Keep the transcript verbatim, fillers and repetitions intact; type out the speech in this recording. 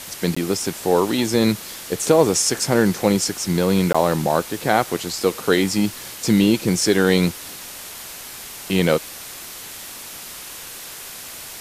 It's been delisted for a reason. It still has a six hundred twenty-six million dollars market cap, which is still crazy to me considering, you know,